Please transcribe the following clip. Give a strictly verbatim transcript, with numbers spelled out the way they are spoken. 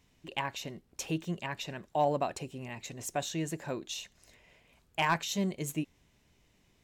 Action, taking action. I'm all about taking action, especially as a coach. Action is the